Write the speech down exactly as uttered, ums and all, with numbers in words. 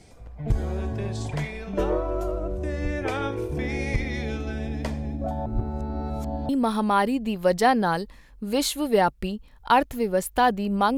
Could this be love that I'm feeling? ਮਹਾਮਾਰੀ ਦੀ ਵਜ੍ਹਾ ਨਾਲ ਵਿਸ਼ਵ ਵਿਆਪੀ ਅਰਥ ਵਿਵਸਥਾ ਦੀ ਮੰਗ